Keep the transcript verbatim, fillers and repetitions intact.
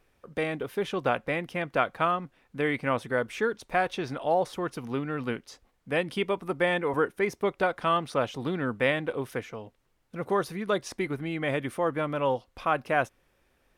band official dot bandcamp dot com. There you can also grab shirts, patches, and all sorts of lunar loot. Then keep up with the band over at facebook dot com slash lunar band official. And of course, if you'd like to speak with me, you may head to Far Beyond Metal Podcast